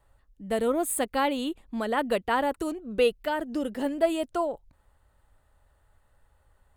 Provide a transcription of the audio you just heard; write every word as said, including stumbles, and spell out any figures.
दररोज सकाळी मला गटारातून बेकार दुर्गंध येतो.